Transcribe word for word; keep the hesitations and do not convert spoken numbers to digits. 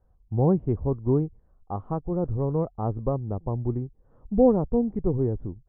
মই শেষত গৈ আশা কৰা ধৰণৰ আচবাব নাপাম বুলি বৰ আতংকিত হৈ আছোঁ।